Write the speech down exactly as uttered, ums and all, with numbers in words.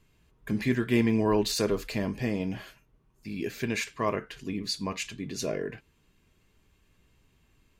Computer Gaming World said of Campaign, "The finished product leaves much to be desired".